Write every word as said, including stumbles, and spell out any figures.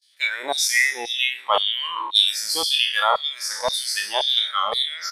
cadena C N L Español, la decisión de Nicaragua de sacar su señal de las caballeras